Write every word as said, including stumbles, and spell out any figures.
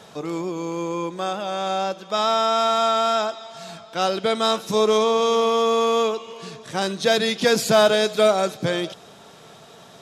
رومد بر قلب من فرود خنجری که سرت را از پیک